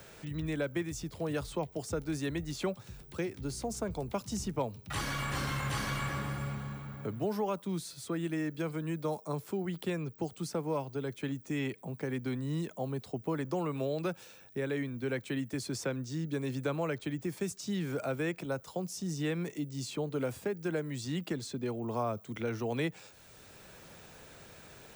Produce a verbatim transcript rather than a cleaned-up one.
Illuminé la baie des Citrons hier soir pour sa deuxième édition. Près de cent cinquante participants. Bonjour à tous, soyez les bienvenus dans Info Week-end pour tout savoir de l'actualité en Calédonie, en métropole et dans le monde. Et à la une de l'actualité ce samedi, bien évidemment l'actualité festive avec la trente-sixième édition de la Fête de la musique. Elle se déroulera toute la journée.